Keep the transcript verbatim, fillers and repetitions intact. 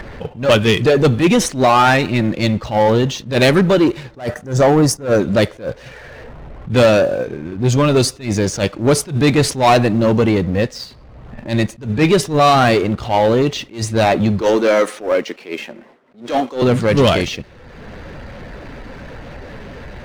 No, but they, the the biggest lie in, in college that everybody like, there's always the like the the there's one of those things that's like, what's the biggest lie that nobody admits? And it's the biggest lie in college is that you go there for education. You don't go there for education. Right.